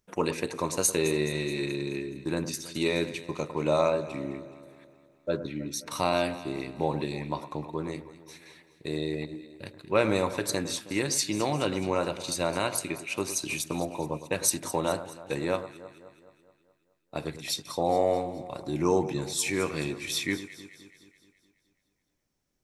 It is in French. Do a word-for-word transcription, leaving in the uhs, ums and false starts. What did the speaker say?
Pour les fêtes comme ça, c'est de l'industriel, du Coca-Cola, du, pas du Sprite et bon, les marques qu'on connaît. Et ouais, mais en fait, c'est industriel. Sinon, la limonade artisanale, c'est quelque chose justement qu'on va faire citronnade d'ailleurs, avec du citron, bah, de l'eau bien sûr et du sucre.